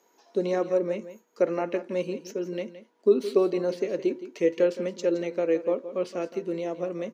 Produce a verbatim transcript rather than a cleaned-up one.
दुनिया भर में कर्नाटक में ही फिल्म ने कुल सौ दिनों से अधिक थिएटर्स में चलने का रिकॉर्ड और साथ ही दुनिया भर में